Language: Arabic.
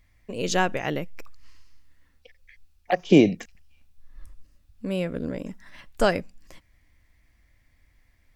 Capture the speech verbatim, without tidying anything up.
إيجابي عليك. أكيد مية بالمية. طيب